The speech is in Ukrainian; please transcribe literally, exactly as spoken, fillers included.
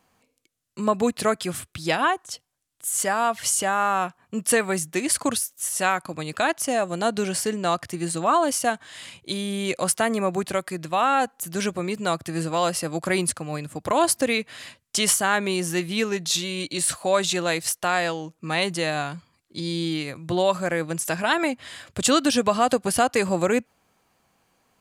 мабуть, років п'ять ця вся, ну, цей весь дискурс, ця комунікація, вона дуже сильно активізувалася. І останні, мабуть, роки два це дуже помітно активізувалося в українському інфопросторі. Ті самі The Village і схожі лайфстайл медіа і блогери в Інстаграмі почали дуже багато писати і говорити